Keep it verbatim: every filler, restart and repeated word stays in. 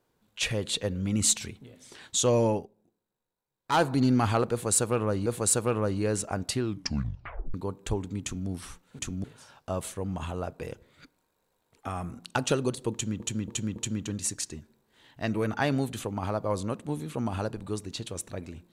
church and ministry. Yes. So I've been in Mahalape for several years, for several years until God told me to move to move uh, from Mahalape. Um, actually, God spoke to me to me to me to me twenty sixteen, and when I moved from Mahalape, I was not moving from Mahalape because the church was struggling.